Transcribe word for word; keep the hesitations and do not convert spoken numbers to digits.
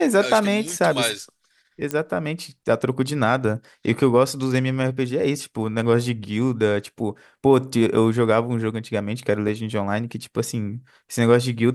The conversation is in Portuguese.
Acho que Exatamente, muito sabe? mais. Exatamente, a troco de nada. E o que eu gosto dos MMORPG é isso, tipo, o negócio de guilda, tipo, pô, te- eu jogava um jogo antigamente que era o Legend Online, que, tipo assim, esse negócio de guilda